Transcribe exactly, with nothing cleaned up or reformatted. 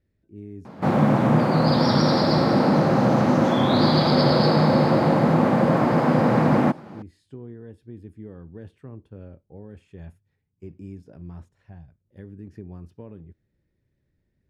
is store your recipes. If you're a restaurateur or a chef, it is a must-have. Everything's in one spot on you.